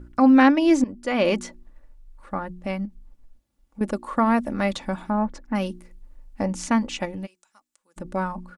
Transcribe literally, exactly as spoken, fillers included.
"Oh, Mammy isn't dead!" cried Ben, with a cry that made her heart ache and Sancho leap up with a bark.